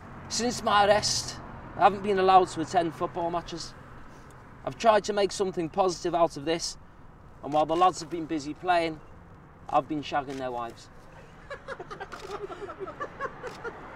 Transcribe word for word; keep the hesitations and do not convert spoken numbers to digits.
Since my arrest, I haven't been allowed to attend football matches. I've tried to make something positive out of this, and while the lads have been busy playing, I've been shagging their wives.